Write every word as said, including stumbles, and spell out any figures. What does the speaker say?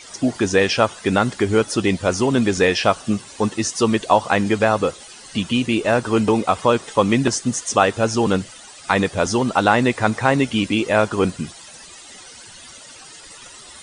Buchgesellschaft genannt, gehört zu den Personengesellschaften und ist somit auch ein Gewerbe. Die GbR-Gründung erfolgt von mindestens zwei Personen. Eine Person alleine kann keine GbR gründen.